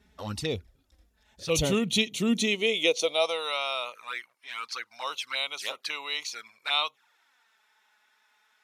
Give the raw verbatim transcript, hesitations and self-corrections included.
That one too. So Turn- True T- True T V gets another uh, like you know it's like March Madness yep. for two weeks, and now